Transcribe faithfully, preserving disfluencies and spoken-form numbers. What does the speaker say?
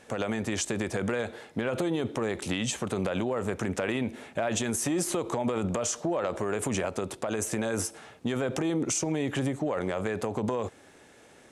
Parlamenti i Shtetit Hebre miratoi një projekt ligj për të ndaluar veprimtarinë e Agjencisë së Kombeve të Bashkuara për refugjatët palestinez, një veprim shumë i kritikuar nga vetë O K B.